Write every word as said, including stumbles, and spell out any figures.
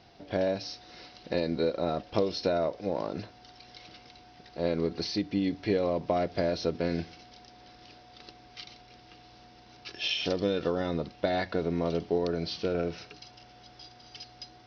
pass and the uh, post out one. And with the C P U P L L bypass, I've been shoving it around the back of the motherboard instead of